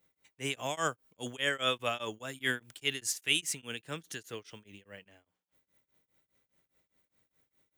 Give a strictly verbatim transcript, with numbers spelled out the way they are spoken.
they are aware of uh, what your kid is facing when it comes to social media right now.